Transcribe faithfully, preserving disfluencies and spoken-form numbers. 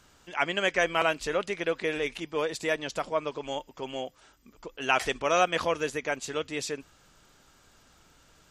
A mí no me cae mal Ancelotti, creo que el equipo este año está jugando como, como la temporada mejor desde que Ancelotti es en...